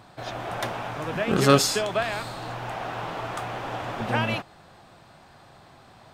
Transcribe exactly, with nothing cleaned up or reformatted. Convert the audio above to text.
Well, the danger is still there. Can he